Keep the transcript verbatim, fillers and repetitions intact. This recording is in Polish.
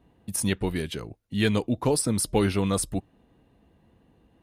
Nic nie powiedział, jeno ukosem spojrzał na spół.